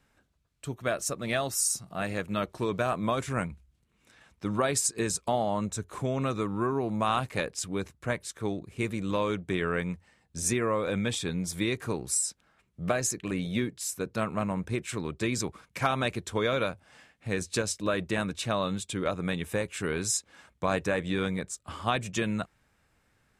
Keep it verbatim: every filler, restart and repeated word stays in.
Talk about something else I have no clue about, motoring. The race is on to corner the rural market with practical heavy load-bearing, zero-emissions vehicles. Basically utes that don't run on petrol or diesel. Car maker Toyota has just laid down the challenge to other manufacturers by debuting its hydrogen